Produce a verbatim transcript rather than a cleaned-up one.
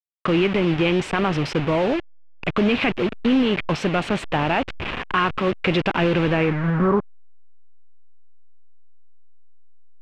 ako jeden deň sama so sebou, ako nechať iných o seba sa starať a ako, keďže tá ajurveda je brutálna,